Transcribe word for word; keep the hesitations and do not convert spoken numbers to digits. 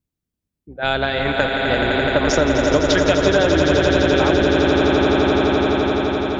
لا، لا، يعني أنت يعني أنت مثلًا لو بتشجّع فرقة ل للعودة